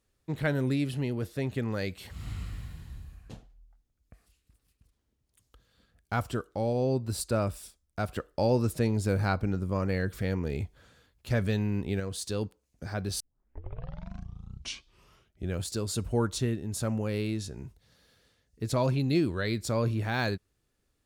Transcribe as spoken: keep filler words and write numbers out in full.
kind of leaves me with thinking, like, after all the stuff, after all the things that happened to the Von Erich family, Kevin, you know, still had to, you know, still supports it in some ways. And it's all he knew, right? It's all he had.